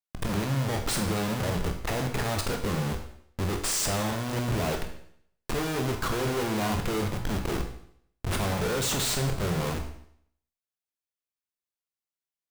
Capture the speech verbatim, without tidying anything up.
The inbox again of the podcast at home, with its sound and light, full of the cordial laughter of the people, found ever so simple.